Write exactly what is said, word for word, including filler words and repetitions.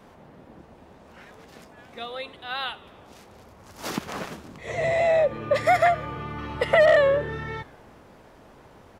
Going up.